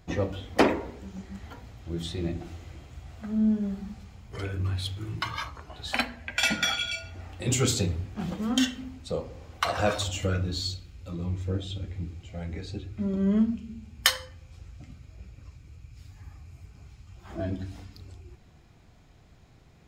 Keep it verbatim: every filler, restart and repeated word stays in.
chops. We've seen it. Mm. Where is my spoon? Just interesting. Mm-hmm. So I'll have to try this alone first, so I can try and guess it. Mm-hmm. And